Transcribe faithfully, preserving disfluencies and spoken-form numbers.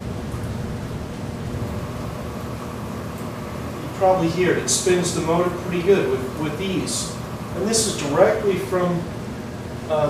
You probably hear it. It spins the motor pretty good with, with ease. And this is directly from uh,